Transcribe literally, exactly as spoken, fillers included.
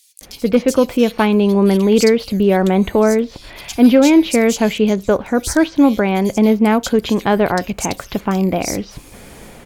the difficulty of finding women leaders to be our mentors, and Joanne shares how she has built her personal brand and is now coaching other architects to find theirs.